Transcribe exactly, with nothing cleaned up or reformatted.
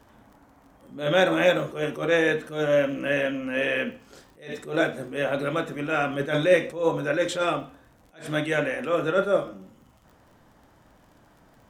מהר מהר קורא את קולת הגרמת תפילה, מדלג פה, מדלג שם, עד שמגיע ל... לא, זה לא טוב.